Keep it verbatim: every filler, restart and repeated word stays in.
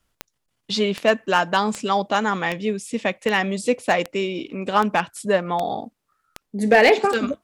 j'ai fait de la danse longtemps dans ma vie aussi. Fait que, tu sais, la musique, ça a été une grande partie de mon... Du ballet, je pense? De...